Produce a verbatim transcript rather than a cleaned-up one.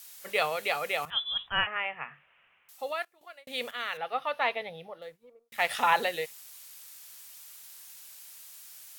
เดี๋ยวเดี๋ยวเดี๋ยวให้ค่ะเพราะว่าทุกคนในทีมอ่านแล้วก็เข้าใจกันอย่างนี้หมดเลยพี่ไม่มีใครค้านอะไรเลย